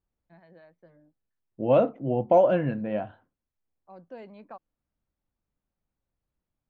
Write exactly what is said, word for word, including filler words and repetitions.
还是来生日？我我包恩人的呀。哦，对你搞